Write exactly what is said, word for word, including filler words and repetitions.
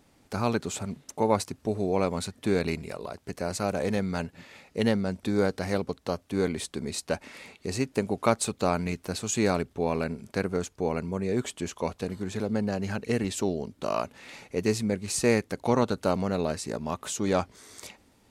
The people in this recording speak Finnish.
Hallitushan kovasti puhuu olevansa työlinjalla, että pitää saada enemmän, enemmän työtä, helpottaa työllistymistä. Ja sitten kun katsotaan niitä sosiaalipuolen, terveyspuolen monia yksityiskohtia, niin kyllä siellä mennään ihan eri suuntaan. Et esimerkiksi se, että korotetaan monenlaisia maksuja,